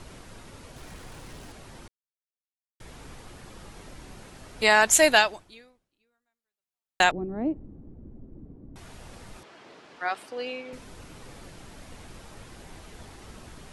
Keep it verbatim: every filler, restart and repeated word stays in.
Yeah, I'd say that one. You, you remember that one, right? Roughly.